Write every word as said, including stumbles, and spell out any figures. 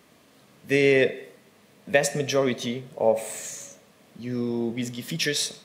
The vast majority of U WYSIWYG features